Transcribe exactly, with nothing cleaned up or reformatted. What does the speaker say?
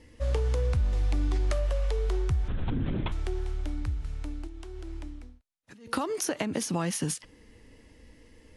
Willkommen zu M S Voices.